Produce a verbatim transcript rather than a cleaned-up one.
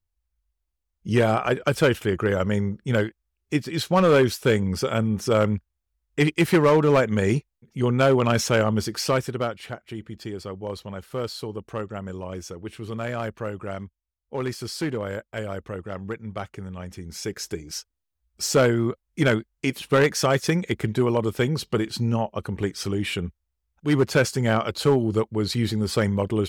Yeah, I, I totally agree. I mean, you know, it's it's one of those things, and um, if, if you're older like me, you'll know when I say I'm as excited about ChatGPT as I was when I first saw the program Eliza, which was an A I program, or at least a pseudo A I program written back in the nineteen sixties. So, you know, it's very exciting. It can do a lot of things, but it's not a complete solution. We were testing out a tool that was using the same model as